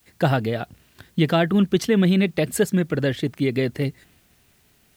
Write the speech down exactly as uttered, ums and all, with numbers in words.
कहा गया। ये कार्टून पिछले महीने टेक्सास में प्रदर्शित किए गए थे।